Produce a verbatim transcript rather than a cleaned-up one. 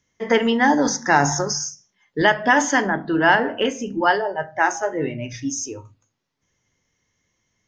En determinados casos, la tasa natural es igual a la tasa de beneficio.